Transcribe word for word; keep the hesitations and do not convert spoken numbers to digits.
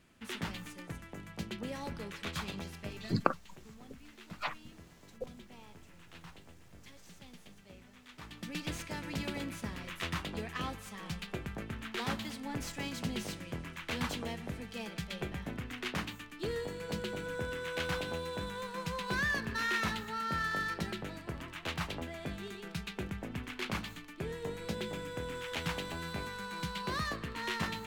We all go through changes, baby. From one beautiful dream to one bad dream. Touch senses, baby. Rediscover your insides, your outside. Life is one strange mystery. Don't you ever forget it, baby. You are my wonderful babe. You are my